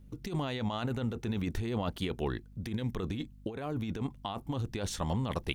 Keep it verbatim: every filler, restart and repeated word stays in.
കൃത്യമായ മാനദണ്ഡത്തിന് വിധേയമാക്കിയപ്പോൾ ദിനംപ്രതി ഒരാൾ വീതം ആത്മഹത്യാശ്രമം നടത്തി.